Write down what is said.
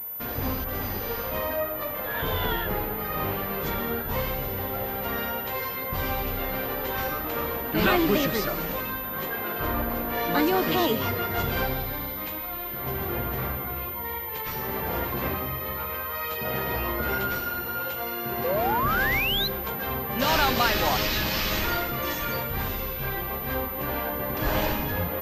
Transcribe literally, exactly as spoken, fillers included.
Do not push yourself. Are you okay? Not on my watch.